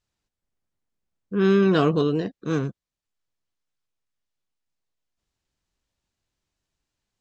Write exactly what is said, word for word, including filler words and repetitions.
うーん、なるほどね。うん。